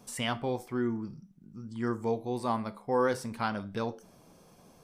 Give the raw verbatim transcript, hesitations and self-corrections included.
sample through your vocals on the chorus and kind of built